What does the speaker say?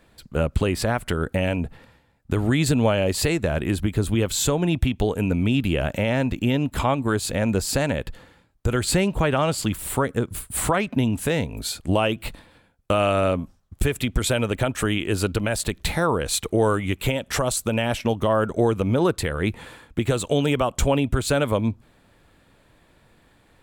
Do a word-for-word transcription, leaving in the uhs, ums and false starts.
uh, place after. And the reason why I say that is because we have so many people in the media and in Congress and the Senate that are saying, quite honestly, fr- frightening things like uh, fifty percent of the country is a domestic terrorist, or you can't trust the National Guard or the military because only about twenty percent of them